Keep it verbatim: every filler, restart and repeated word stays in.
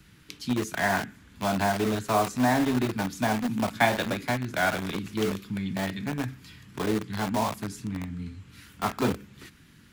chia sẻ còn thà vì là so snap nhưng đi làm snap mà khai tại bài khác thì sao rồi vậy giờ mình này thì rất là với hai bỏ số snap đi à cần